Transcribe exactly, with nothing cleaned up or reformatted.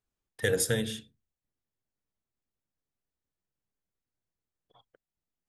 Interessante.